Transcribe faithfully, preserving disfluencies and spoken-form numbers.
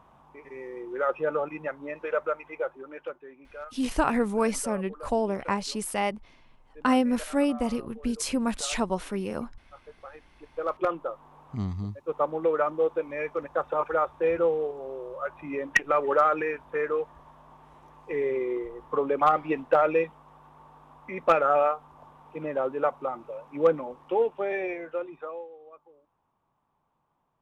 He thought her voice sounded colder as she said, "I am afraid that it would be too much trouble for you." Mm-hmm.